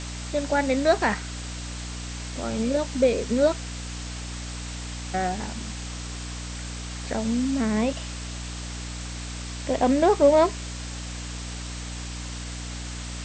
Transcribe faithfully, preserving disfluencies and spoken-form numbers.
Liên quan đến nước à? Vòi nước, bể nước, à, chống mái, cái ấm nước đúng không?